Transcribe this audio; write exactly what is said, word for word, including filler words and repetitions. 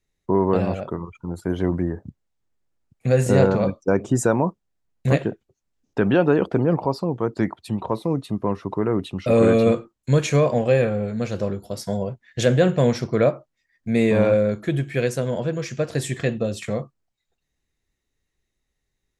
Ouais, ouais, non, je, Euh, co- je connaissais, j'ai oublié. Vas-y, à Euh, toi. c'est à qui, c'est à moi? Ok. Ouais. T'aimes bien d'ailleurs, t'aimes bien le croissant ou pas? T'es team croissant ou team pain au chocolat ou team chocolatine? Euh, moi, tu vois, en vrai, euh, moi j'adore le croissant, en vrai. J'aime bien le pain au chocolat, mais Mhm. euh, que depuis récemment. En fait, moi, je suis pas très sucré de base, tu vois.